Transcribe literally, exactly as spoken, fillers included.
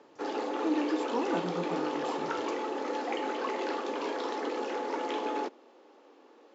Non vedo scuola dopo pranzo.